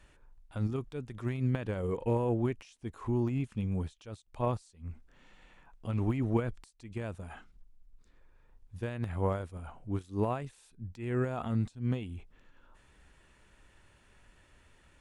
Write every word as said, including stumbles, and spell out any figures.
and looked at the green meadow o'er which the cool evening was just passing, and we wept together. Then, however, was life dearer unto me,